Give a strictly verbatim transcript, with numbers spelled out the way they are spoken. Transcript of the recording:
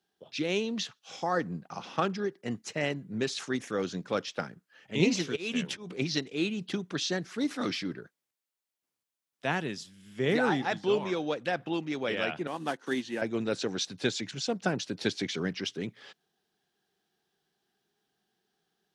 James Harden, one hundred ten missed free throws in clutch time. And he's an eighty-two, he's an eighty-two percent free throw shooter. That is very yeah, I, I blew me away. That blew me away. Yeah. Like, you know, I'm not crazy. I go nuts over statistics, but sometimes statistics are interesting.